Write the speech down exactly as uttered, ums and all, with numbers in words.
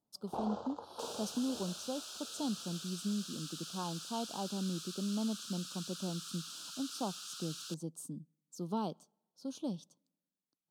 herausgefunden, dass nur rund zwölf Prozent von diesen die im digitalen Zeitalter nötigen Managementkompetenzen und Soft Skills besitzen. So weit, so schlecht.